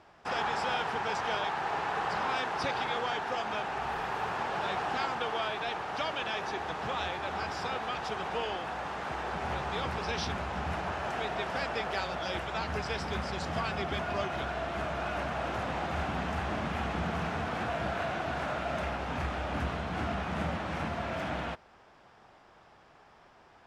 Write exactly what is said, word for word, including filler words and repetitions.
They deserve from this game. Time ticking away from them. They've found a way. They've dominated the play. They've had so much of the ball. But the opposition have been defending gallantly, but that resistance has finally been broken.